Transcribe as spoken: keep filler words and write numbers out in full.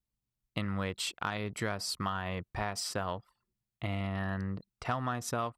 in which I address my past self and tell myself